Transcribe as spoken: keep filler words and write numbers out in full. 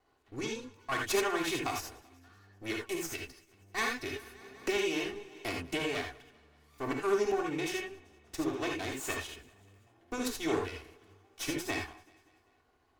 We are Generation Hustle. We are instant, active, day in and day out. From an early morning mission to a late night session. Boost your day. Choose now.